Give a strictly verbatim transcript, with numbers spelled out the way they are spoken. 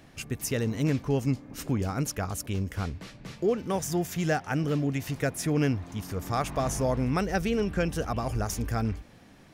speziell in engen Kurven, früher ans Gas gehen kann. Und noch so viele andere Modifikationen, die für Fahrspaß sorgen, man erwähnen könnte, aber auch lassen kann.